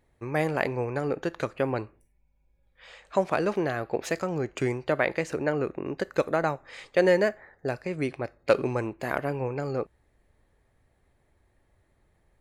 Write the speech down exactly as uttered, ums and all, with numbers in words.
mang lại nguồn năng lượng tích cực cho mình. Không phải lúc nào cũng sẽ có người truyền cho bạn cái sự năng lượng tích cực đó đâu. Cho nên á, là cái việc mà tự mình tạo ra nguồn năng lượng